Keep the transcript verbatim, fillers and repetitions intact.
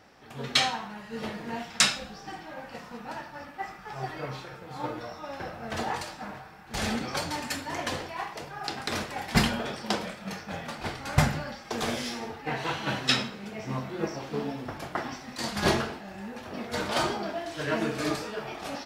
Donc là, la deuxième place, à partir de sept euros quatre-vingts. La troisième place, très serrée entre euh, l'As, Miss Madonna et le quatre.